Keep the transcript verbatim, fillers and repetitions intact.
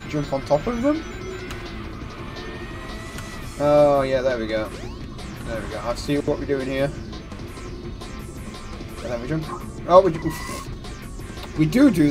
Jump on top of them? Oh, yeah, there we go. There we go. I see what we're doing here. And then we jump. Oh, we do, we do do